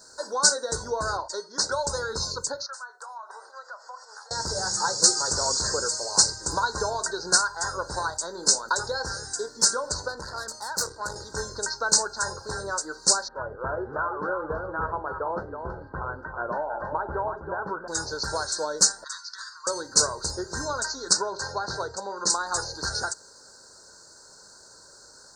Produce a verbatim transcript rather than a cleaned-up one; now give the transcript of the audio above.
I wanted that U R L. If you go there, it's just a picture of my dog looking like a fucking jackass. I hate my dog's Twitter philosophy. My dog does not at-reply anyone. I guess if you don't spend time at-replying people, you can spend more time cleaning out your fleshlight, right? Not really. That's not how my dog uses time at all. My dog never cleans his fleshlight, and it's getting really gross. If you want to see a gross fleshlight, come over to my house to just check